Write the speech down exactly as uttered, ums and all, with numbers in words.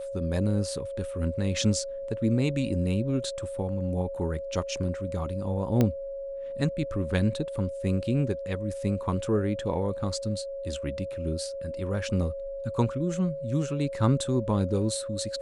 the manners of different nations that we may be enabled to form a more correct judgment regarding our own, and be prevented from thinking that everything contrary to our customs is ridiculous and irrational, a conclusion usually come to by those whose